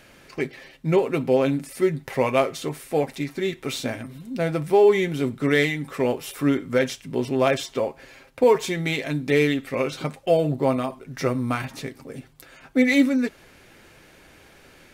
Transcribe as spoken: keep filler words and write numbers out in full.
Notable in food products of forty-three percent. Now the volumes of grain, crops, fruit, vegetables, livestock, poultry, meat and dairy products have all gone up dramatically. I mean, even the